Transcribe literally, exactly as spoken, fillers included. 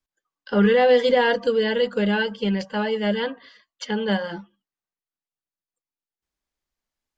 Aurrera begira hartu beharreko erabakien eztabaidaran txanda da.